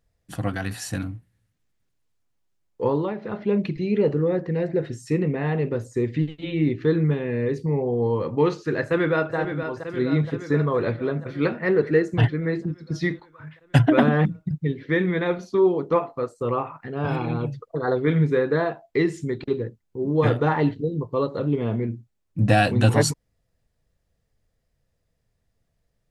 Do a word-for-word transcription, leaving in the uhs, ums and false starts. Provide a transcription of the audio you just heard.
اتفرج عليه في السينما. والله في افلام كتيره دلوقتي نازله في السينما يعني، بس في فيلم اسمه، بص الاسامي بقى بتاعت المصريين في السينما والافلام، افلام حلوه تلاقي اسم الفيلم اسمه سيكو سيكو. فالفيلم نفسه تحفه الصراحه، انا اتفرج على فيلم زي ده اسم كده هو باع الفيلم خلاص قبل ما يعمله. ده ده وانتاج. تص...